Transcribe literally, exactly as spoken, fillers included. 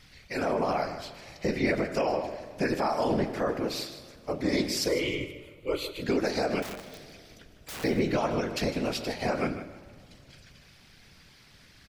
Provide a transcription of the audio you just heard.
In our lives, have you ever thought that if our only purpose of being saved was to go to heaven, maybe God would have taken us to heaven